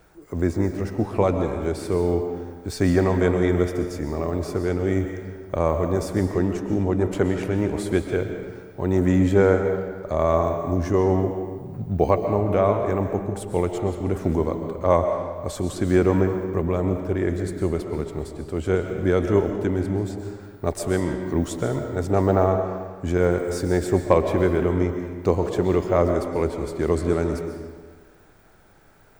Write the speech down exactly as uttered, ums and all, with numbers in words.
vyzní trošku chladně, že, jsou, že se jenom věnují investicím, ale oni se věnují a, hodně svým koníčkům, hodně přemýšlení o světě. Oni ví, že a, můžou bohatnout dál, jenom pokud společnost bude fungovat. A, a jsou si vědomi problémů, které existují ve společnosti. To, že vyjadřují optimismus nad svým růstem, neznamená, že si nejsou palčivě vědomí toho, k čemu dochází ve společnosti, rozdělení